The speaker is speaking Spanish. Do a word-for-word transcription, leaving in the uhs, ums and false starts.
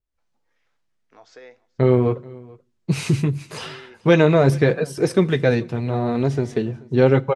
No sé. Uh, Sí, Bueno, no, es que es, es complicadito, no, no es sencillo. Yo recuerdo